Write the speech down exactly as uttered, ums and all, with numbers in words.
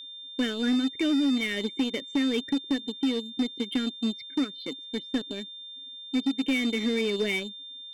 Well, I must go home now to see that Sally cooks up a few of Mister Johnson's crotchets for supper." And she began to hurry away.